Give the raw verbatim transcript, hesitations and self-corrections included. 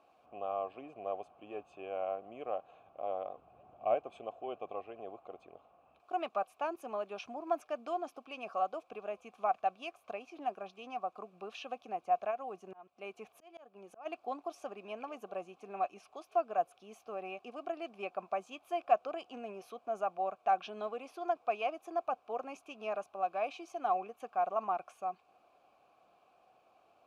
на жизнь, на восприятие мира, а это все находит отражение в их картинах. Кроме подстанции, молодежь Мурманска до наступления холодов превратит в арт-объект строительное ограждение вокруг бывшего кинотеатра «Родина». Для этих целей организовали конкурс современного изобразительного искусства «Городские истории» и выбрали две композиции, которые и нанесут на забор. Также новый рисунок появится на подпорной стене, располагающейся на улице Карла Маркса.